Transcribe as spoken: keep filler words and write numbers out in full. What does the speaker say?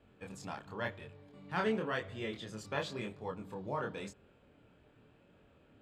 if it's not corrected. Having the right pH is especially important for water-based